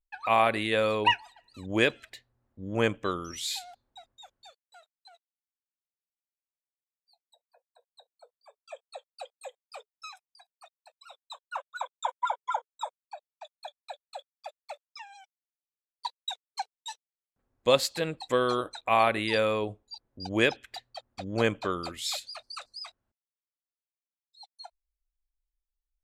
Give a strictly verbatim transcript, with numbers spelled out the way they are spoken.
audio whipped whimpers. Bustin' Fur audio whipped whimpers.